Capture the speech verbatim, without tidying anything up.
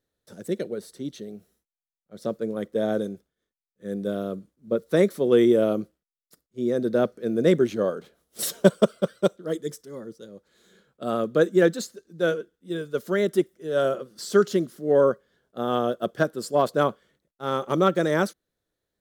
I think it was teaching or something like that. And and uh, but thankfully, um, he ended up in the neighbor's yard, right next door. So, uh, but you know, just the you know the frantic uh, searching for uh, a pet that's lost. Now, uh, I'm not going to ask